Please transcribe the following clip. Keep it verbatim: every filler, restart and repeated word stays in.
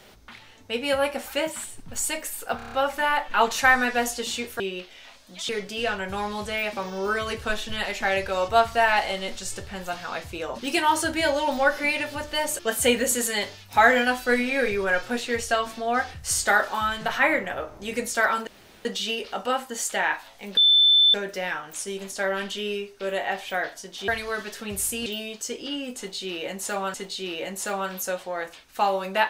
maybe like a fifth, a sixth above that. I'll try my best to shoot for the G or D on a normal day. If I'm really pushing it, I try to go above that, and it just depends on how I feel. You can also be a little more creative with this. Let's say this isn't hard enough for you, or you want to push yourself more, start on the higher note. You can start on the G above the staff and go down. So you can start on G, go to F sharp to G, anywhere between C, G to E to G, and so on to G, and so on and so forth, following that